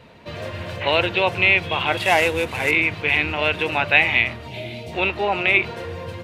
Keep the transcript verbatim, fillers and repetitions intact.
और जो अपने बाहर से आए हुए भाई बहन और जो माताएं हैं उनको हमने